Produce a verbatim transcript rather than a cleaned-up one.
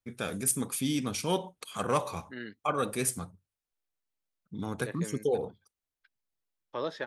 انت جسمك فيه نشاط، حركها. امم حرك جسمك، ما تاكلش لكن وتقعد. خلاص يا